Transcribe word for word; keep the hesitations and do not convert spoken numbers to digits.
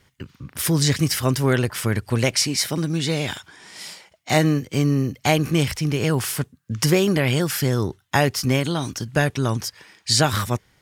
voelde zich niet verantwoordelijk voor de collecties van de musea. En in eind negentiende eeuw verdween er heel veel uit Nederland. Het buitenland zag wat